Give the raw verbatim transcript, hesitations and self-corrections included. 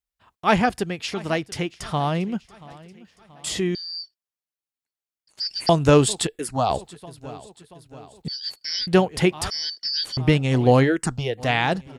I have to make sure that I take time to on those two as well. Don't take time from being a lawyer to be a dad.